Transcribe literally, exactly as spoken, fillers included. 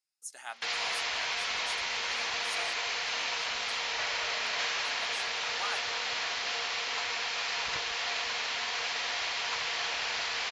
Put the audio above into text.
to have the